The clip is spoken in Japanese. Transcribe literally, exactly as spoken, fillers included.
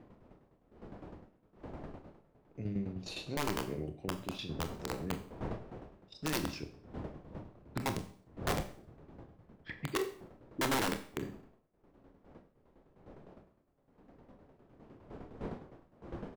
うん、しないよね、もうこの年になったらね。しないでしょ。海だって。